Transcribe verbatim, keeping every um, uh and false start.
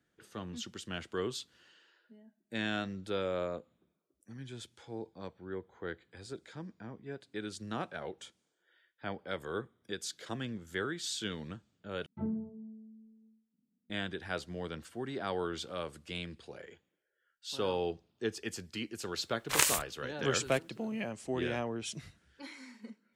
from mm-hmm. Super Smash Bros. Yeah. And uh, let me just pull up real quick. Has it come out yet? It is not out. However, it's coming very soon. Uh, and it has more than forty hours of gameplay. So wow. it's it's a de- it's a respectable size right yeah, there. Respectable, yeah. forty yeah. hours.